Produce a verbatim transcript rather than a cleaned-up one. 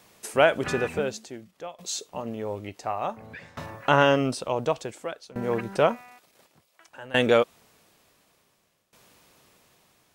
fret, which are the first two dots on your guitar, and or dotted frets on your guitar, and then go